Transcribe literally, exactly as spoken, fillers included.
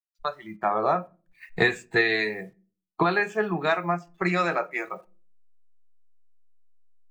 facilita, ¿verdad? Este, ¿cuál es el lugar más frío de la Tierra?